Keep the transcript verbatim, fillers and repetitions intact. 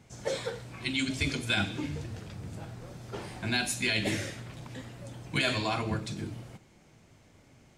and you would think of them. And that's the idea. We have a lot of work to do.